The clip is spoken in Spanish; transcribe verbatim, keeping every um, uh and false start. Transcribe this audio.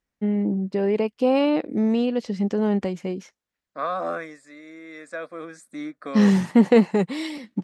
Mm, yo diré que mil ochocientos noventa y seis. Ay, sí, esa fue justico.